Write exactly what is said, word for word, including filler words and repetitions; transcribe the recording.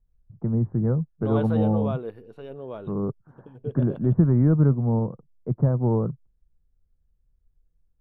que me hizo yo, No, pero esa ya no como vale, esa ya no vale. uh, es que le, le hice pedido, pero como hecha por